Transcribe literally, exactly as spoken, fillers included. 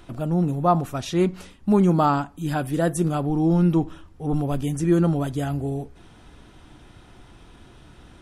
abwa n'umwe mu bamufashe mu nyuma ihavira zimwa burundu ubu mu bagenzi biwe no mu bajyango